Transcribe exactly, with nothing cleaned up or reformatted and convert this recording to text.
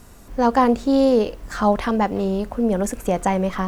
แล้วการที่เขาทำแบบนี้คุณเหมียวรู้สึกเสียใจไหมคะ